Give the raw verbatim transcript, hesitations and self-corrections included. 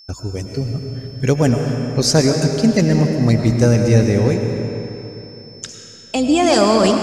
La juventud, ¿no? Pero bueno, Rosario, ¿a quién tenemos como invitada el día de hoy? El día de hoy